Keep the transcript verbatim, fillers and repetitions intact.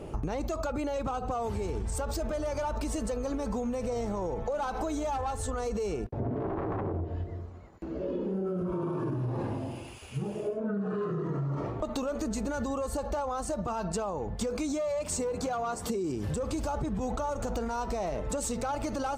नहीं तो कभी नहीं भाग पाओगे। सबसे पहले अगर आप किसी जंगल में घूमने गए हो और आपको ये आवाज सुनाई दे, तो तुरंत जितना दूर हो सकता है वहाँ से भाग जाओ, क्योंकि ये एक शेर की आवाज थी जो कि काफी भूखा और खतरनाक है, जो शिकार की तलाश